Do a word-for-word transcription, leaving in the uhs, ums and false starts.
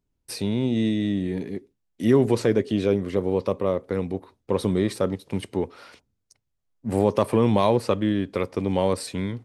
Sim, e eu vou sair daqui já, já vou voltar pra Pernambuco próximo mês, sabe? Então, tipo, vou voltar falando mal, sabe? Tratando mal assim.